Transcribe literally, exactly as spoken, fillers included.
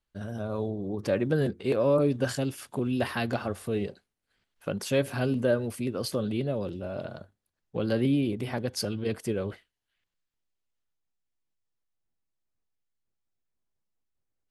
آه، وتقريبا ال إيه آي دخل في كل حاجة حرفيا. فانت شايف هل ده مفيد اصلا لينا، ولا ولا دي دي حاجات سلبية كتير قوي؟